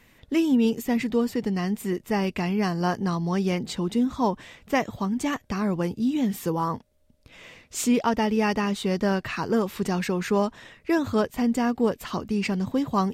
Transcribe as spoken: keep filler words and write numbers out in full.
另一名三十多岁的男子在感染了脑膜炎球菌后，在皇家达尔文医院死亡。西澳大利亚大学的卡勒副教授说，任何参加过草地上的辉煌